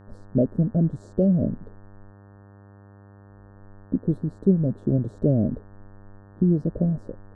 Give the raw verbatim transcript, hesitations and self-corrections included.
make them understand. Because he still makes you understand he is a classic.